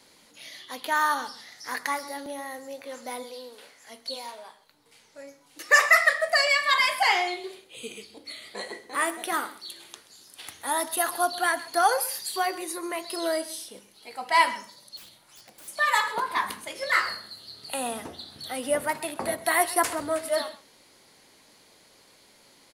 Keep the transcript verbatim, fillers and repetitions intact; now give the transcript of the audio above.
Aqui, ó, a casa da minha amiga Belinha. Aquela. Oi. Tá me aparecendo. Aqui, ó. Ela tinha comprado todos os formes do McLanche. Quer que eu pego? Estourar pra colocar, não sei de nada. É, a gente vai ter que tentar achar pra mostrar.